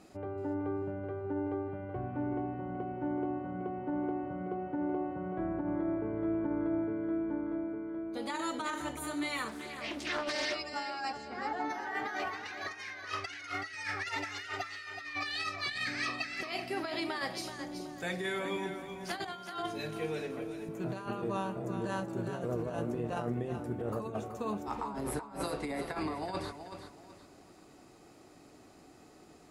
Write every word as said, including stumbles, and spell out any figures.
תודה רבה, חג שמח. Thank you very much. Thank you. Thank you very much. תודה רבה, תודה, תודה, תודה, תודה. אמן, תודה רבה. כל טוב. העזרה הזאת הייתה מאוד